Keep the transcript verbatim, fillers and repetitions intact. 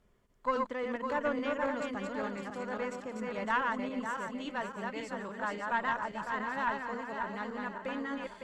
contra el mercado negro en los panteones, toda vez que enviará a la iniciativa al Congreso local para adicionar al Código Penal una pena